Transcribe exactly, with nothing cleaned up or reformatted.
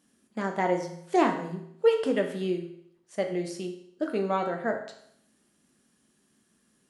"Now that is very wicked of you," said Lucy, looking rather hurt.